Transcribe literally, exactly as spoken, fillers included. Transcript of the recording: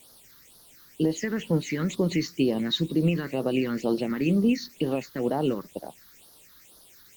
Les seves funcions consistien a suprimir les rebel·lions dels amerindis i restaurar l'ordre.